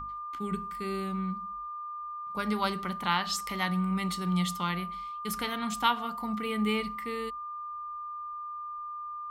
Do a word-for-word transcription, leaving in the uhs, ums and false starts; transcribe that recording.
porque quando eu olho para trás, se calhar em momentos da minha história, eu se calhar não estava a compreender que